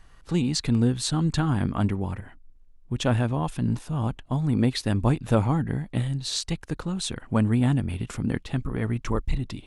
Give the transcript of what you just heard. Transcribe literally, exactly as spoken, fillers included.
Fleas can live some time underwater, which I have often thought only makes them bite the harder and stick the closer when reanimated from their temporary torpidity.